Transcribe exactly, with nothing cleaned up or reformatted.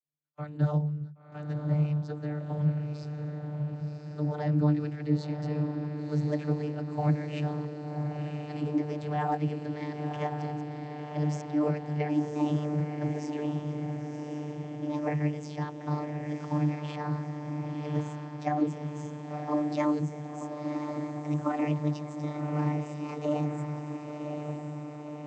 are known by the names of their owners. The one I'm going to introduce you to was literally a corner shop, and the individuality of the man who kept it had obscured the very name of the street. You never heard his shop called the corner shop. It was Jones's, old Jones's, and the corner in which it stood was and is